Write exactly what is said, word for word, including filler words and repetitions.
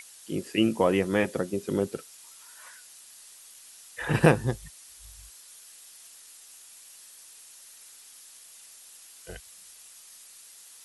cinco a diez metros, a quince metros.